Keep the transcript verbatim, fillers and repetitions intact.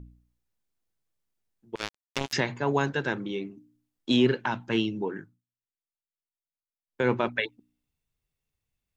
Bueno, sabes que aguanta también ir a paintball, pero para